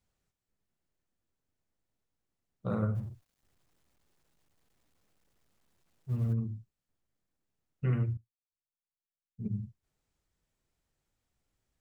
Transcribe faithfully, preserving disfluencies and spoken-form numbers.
آه. مم. مم. مم.